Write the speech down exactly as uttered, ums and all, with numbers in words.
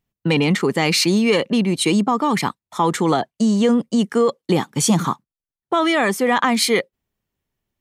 美联储在十一月利率决议报告上抛出了一鹰一鸽两个信号。鲍威尔虽然暗示